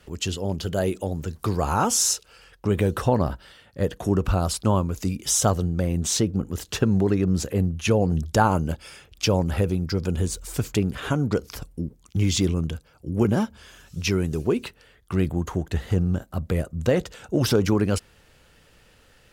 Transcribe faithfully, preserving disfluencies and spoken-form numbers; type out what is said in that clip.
which is on today on the grass. Greg O'Connor at quarter past nine with the Southern Man segment with Tim Williams and John Dunn. John having driven his fifteen hundredth New Zealand winner during the week. Greg will talk to him about that. Also joining us